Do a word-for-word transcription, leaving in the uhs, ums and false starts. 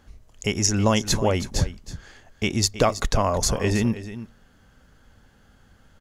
It is lightweight. It is ductile, so it is in